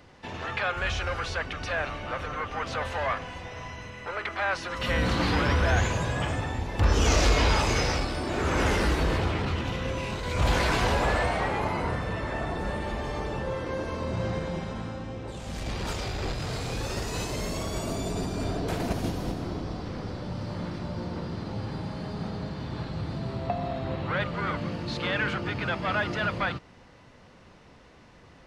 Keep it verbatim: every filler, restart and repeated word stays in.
Recon mission over Sector ten. Nothing to report so far. We'll make a pass through the canyons before heading back. Red group. Scanners are picking up unidentified